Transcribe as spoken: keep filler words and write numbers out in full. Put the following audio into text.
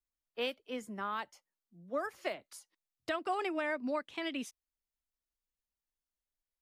It is not worth it. Don't go anywhere. More Kennedy